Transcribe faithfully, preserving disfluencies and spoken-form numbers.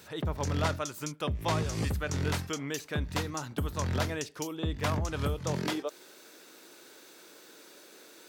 Ich performe live, alle sind auf Feuer. Nichts Battle ist für mich kein Thema. Du bist noch lange nicht Kollege und er wird auch nie was.